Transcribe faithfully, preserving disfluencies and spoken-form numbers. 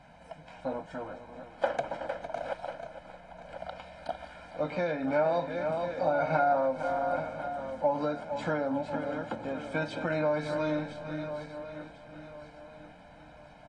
That'll show it. Okay, now I have uh, all that trimmed. It fits pretty nicely.